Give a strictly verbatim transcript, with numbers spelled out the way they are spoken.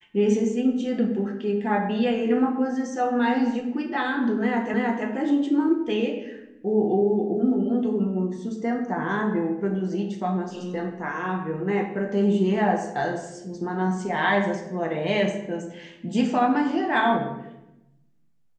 nesse sentido, porque cabia a ele uma posição mais de cuidado, né? Até, né? Até para a gente manter o, o, o mundo sustentável, produzir de forma Sim. sustentável, né? Proteger as, as, os mananciais, as florestas, de forma geral.